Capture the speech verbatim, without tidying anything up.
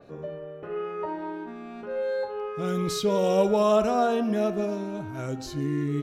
and saw what I never had seen.